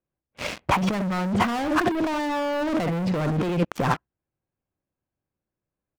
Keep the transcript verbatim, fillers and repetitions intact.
다시 한번 잘 확인해봐요 라는 조언이 되겠죠.